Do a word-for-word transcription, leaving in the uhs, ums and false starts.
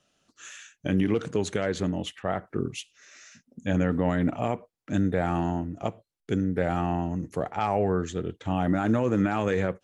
And you look at those guys on those tractors, and they're going up and down, up and down for hours at a time. And I know that now they have